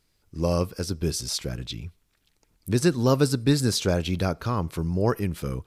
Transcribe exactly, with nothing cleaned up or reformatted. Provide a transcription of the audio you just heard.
Love as a business strategy. Visit love as a business strategy dot com for more info